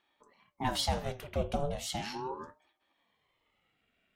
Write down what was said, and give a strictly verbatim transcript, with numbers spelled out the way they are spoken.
L'observer tout au temps de ses jours,